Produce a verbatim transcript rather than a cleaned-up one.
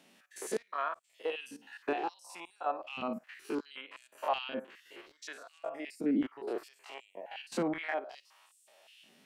sigma is the L C M of three and five, which is obviously equal to fifteen. So we have